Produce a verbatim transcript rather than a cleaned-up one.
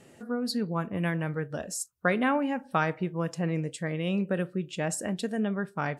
rows we want in our numbered list. Right now we have five people attending the training, but if we just enter the number five